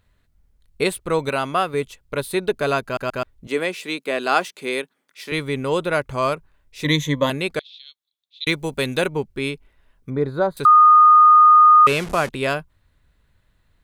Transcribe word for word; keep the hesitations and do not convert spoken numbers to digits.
ਇਸ ਪ੍ਰੋਗਰਾਮਾਂ ਵਿੱਚ ਪ੍ਰਸਿੱਧ ਕਲਾਕਾਰ ਜਿਵੇਂ ਸ਼੍ਰੀ ਕੈਲਾਸ਼ ਖੇਰ, ਸ਼੍ਰੀ ਵਿਨੋਦ ਰਾਠੌਰ, ਸ਼੍ਰੀ ਸ਼ਿਬਾਨੀ ਕਸ਼ਅਪ, ਸ਼੍ਰੀ ਭੁਪਿੰਦਰ ਭੁੱਪੀ, ਮਿਰਜ਼ਾ ਸ ਪ੍ਰੇਮ ਭਾਟੀਆ